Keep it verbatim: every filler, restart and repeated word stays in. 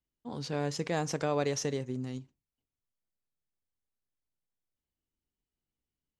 ¿no? O sea, sé que han sacado varias series Disney.